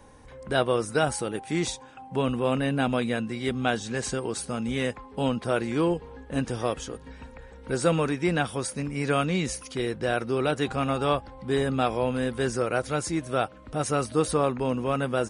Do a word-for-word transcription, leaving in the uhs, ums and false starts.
دوازده سال پیش به عنوان نماینده مجلس استانی اونتاریو انتخاب شد. رضا موریدی نخستین ایرانی است که در دولت کانادا به مقام وزارت رسید و پس از دو سال به عنوان وزیر